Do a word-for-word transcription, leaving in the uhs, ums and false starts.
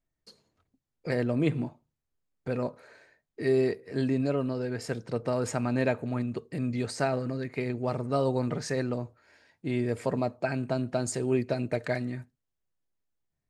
Eh, lo mismo, pero eh, el dinero no debe ser tratado de esa manera como endo- endiosado, ¿no? De que guardado con recelo y de forma tan, tan, tan segura y tan tacaña.